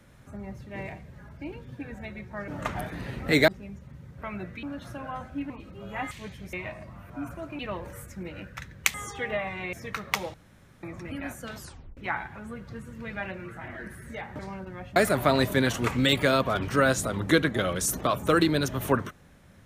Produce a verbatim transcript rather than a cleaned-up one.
Yesterday, I think he was maybe part of the hey, guys. teams from the English so well. He even yes, which was he spoke Beatles to me yesterday. Super cool. He was so. Yeah, I was like, this is way better than science. Yeah, they're one of the Russian. Guys, I'm finally finished with makeup. I'm dressed. I'm good to go. It's about thirty minutes before the